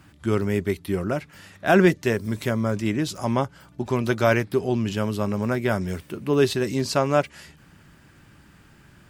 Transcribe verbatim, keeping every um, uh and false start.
görmeyi bekliyorlar. Elbette mükemmel değiliz ama bu konuda gayretli olmayacağımız anlamına gelmiyor. Dolayısıyla insanlar